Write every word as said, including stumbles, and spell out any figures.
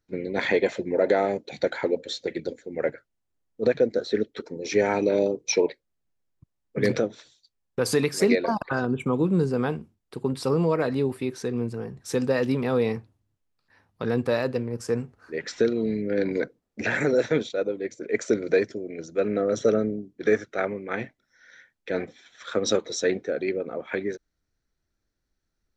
مننا حاجة في المراجعة، بتحتاج حاجة بسيطة جدا في المراجعة. وده كان تأثير التكنولوجيا على شغلي. واللي انت في بس الاكسل ده مجالك. مش موجود من زمان؟ انت كنت بتستخدمه ورق ليه وفي اكسل من زمان؟ اكسل ده قديم قوي يعني، ولا انت اقدم من اكسل؟ الاكسل من... لا لا، مش قادر. الاكسل اكسل بدايته بالنسبة لنا مثلا، بداية التعامل معاه كان في خمسة وتسعين تقريبا أو حاجة